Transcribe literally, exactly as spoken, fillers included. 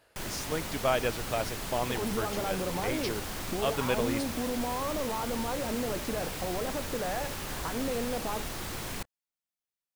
The Slink Dubai Desert Classic, fondly referred to as the major of the Middle East.